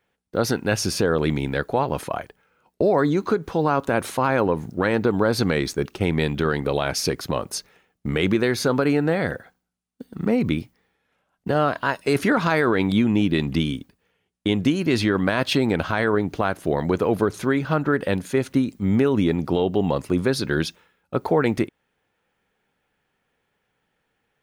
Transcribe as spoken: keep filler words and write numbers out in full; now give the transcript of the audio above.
doesn't necessarily mean they're qualified. Or you could pull out that file of random resumes that came in during the last six months. Maybe there's somebody in there. Maybe. Now, I, if you're hiring, you need Indeed. Indeed is your matching and hiring platform with over three hundred fifty million global monthly visitors, according to